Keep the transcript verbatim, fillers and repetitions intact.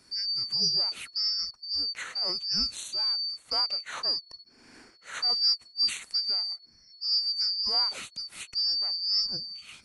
in the West because you said that a trip had it wished for you over the last of Stewart News.